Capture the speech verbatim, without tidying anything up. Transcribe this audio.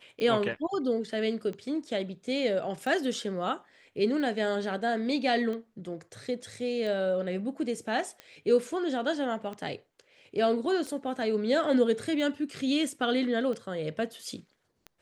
Et en OK. gros, donc j'avais une copine qui habitait, heu, en face de chez moi et nous, on avait un jardin méga long, donc très, très, heu, on avait beaucoup d'espace et au fond du jardin, j'avais un portail et en gros, de son portail au mien, on aurait très bien pu crier et se parler l'une à l'autre, hein, il y avait pas de souci.